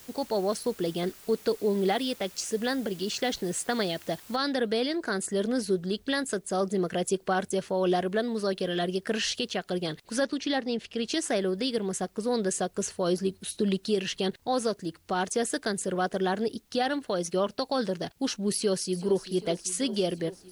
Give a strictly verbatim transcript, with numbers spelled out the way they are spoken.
ko'p ovoz to'plagan. O'tda o'nglar yetakchisi bilan birga ishlashni istamayapti. Van der Bellen kanslerni zudlik bilan Sotsial-demokratik partiya faollari bilan muzokaralarga kirishishga chaqirgan. Kuzatuvchilarning fikricha, saylovda yigirma sakkiz o'nda sakkiz foizlik ustunlikka erishgan Ozodlik partiyasi konservatorlarni ikki yarim foizga ortda qoldirdi. Ushbu siyosiy guruh yetakchisi Gerbert